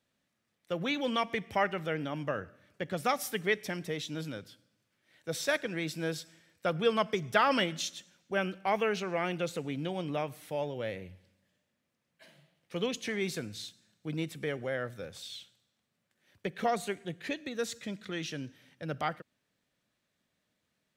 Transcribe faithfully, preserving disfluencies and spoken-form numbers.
That we will not be part of their number, because that's the great temptation, isn't it? The second reason is that we'll not be damaged when others around us that we know and love fall away. For those two reasons, we need to be aware of this. Because there, there could be this conclusion in the back of